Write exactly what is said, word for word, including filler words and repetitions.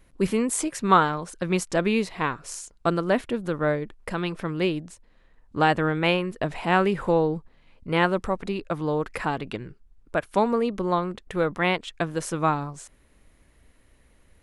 Within six miles of Miss W's house, on the left of the road coming from Leeds, lie the remains of Howley Hall, now the property of Lord Cardigan, but formerly belonged to a branch of the Saviles.